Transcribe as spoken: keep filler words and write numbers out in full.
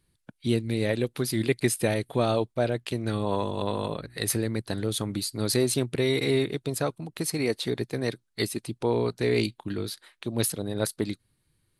y en medida de lo posible que esté adecuado para que no eh, se le metan los zombies. No sé, siempre he, he pensado como que sería chévere tener este tipo de vehículos que muestran en las películas.